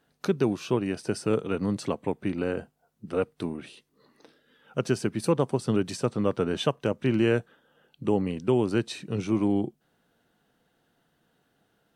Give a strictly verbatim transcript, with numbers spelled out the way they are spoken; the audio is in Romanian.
cât de ușor este să renunți la propriile drepturi. Acest episod a fost înregistrat în data de șapte aprilie două mii douăzeci în jurul